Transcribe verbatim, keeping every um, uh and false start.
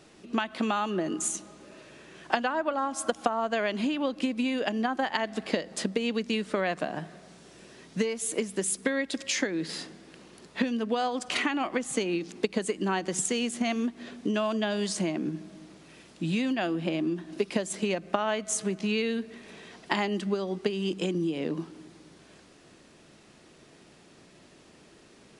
my commandments. And I will ask the Father, and he will give you another advocate to be with you forever. This is the Spirit of truth, whom the world cannot receive because it neither sees him nor knows him. You know him because he abides with you and will be in you.